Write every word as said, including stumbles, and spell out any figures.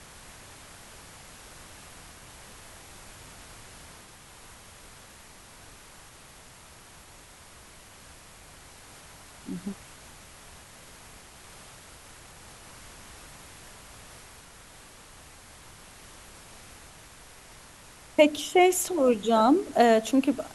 Hı hı. Peki şey soracağım. Ee, çünkü